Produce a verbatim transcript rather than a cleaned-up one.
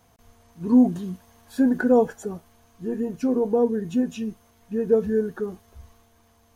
Drugi, syn krawca, dziewięcioro małych dzieci, bieda wielka.